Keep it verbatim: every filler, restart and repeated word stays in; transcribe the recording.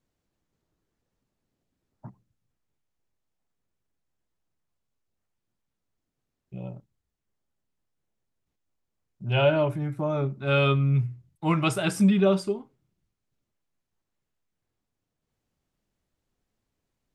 Ja. Ja, ja, auf jeden Fall. Ähm, und was essen die da so?